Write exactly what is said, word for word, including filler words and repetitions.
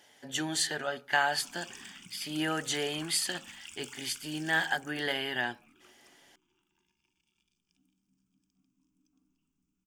Aggiunsero al cast Theo James e Christina Aguilera.